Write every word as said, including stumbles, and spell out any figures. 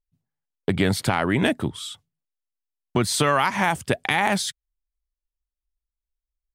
against Tyree Nichols. But, sir, I have to ask